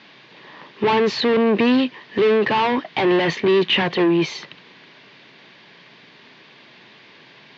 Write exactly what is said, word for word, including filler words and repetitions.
Wan Soon Bee, Lin Gao, and Leslie Charteris.